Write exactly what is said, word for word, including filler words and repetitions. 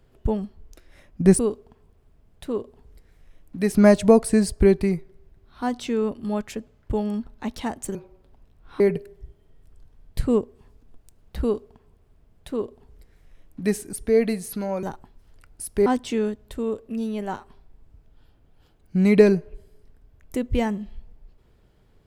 Pum. This tu. Tu. This matchbox is pretty. Hachu motrit pung akat. Head. Tu. Tu. Tu. This spade is small. La. Spade. Hachu tu ningila. Needle. Tupian.